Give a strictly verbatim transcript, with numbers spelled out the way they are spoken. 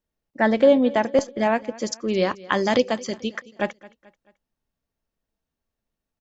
Galdeketen bitartez erabakitze eskubidea aldarrikatzetik praktikara pasatu zen.